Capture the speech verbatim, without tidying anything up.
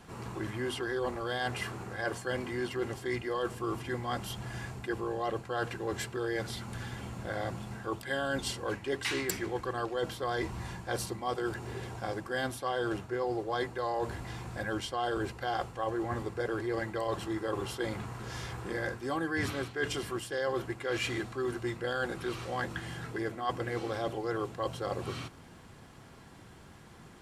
We've used her here on the ranch. I had a friend use her in the feed yard for a few months, give her a lot of practical experience. Uh, her parents are Dixie. If you look on our website, that's the mother. Uh, the grandsire is Bill, the white dog, and her sire is Pap, probably one of the better heeling dogs we've ever seen. Yeah, the only reason this bitch is for sale is because she had proved to be barren at this point. We have not been able to have a litter of pups out of her.